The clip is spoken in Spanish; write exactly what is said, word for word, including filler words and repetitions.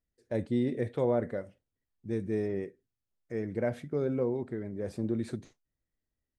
Aquí esto abarca desde el gráfico del logo, que vendría siendo el isotipo,